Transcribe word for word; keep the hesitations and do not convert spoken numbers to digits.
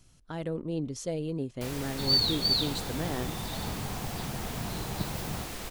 I don't mean to say anything, my lord Duke, against the man.